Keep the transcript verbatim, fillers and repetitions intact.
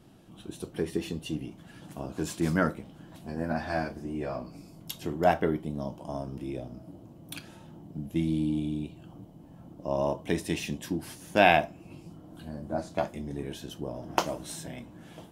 So it's the PlayStation T V, because uh, it's the American. And then I have the, um, to wrap everything up on the, um, the uh, PlayStation two Fat, and that's got emulators as well, like I was saying.